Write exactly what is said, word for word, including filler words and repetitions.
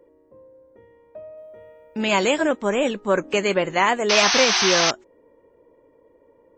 Me alegro por él porque de verdad le aprecio.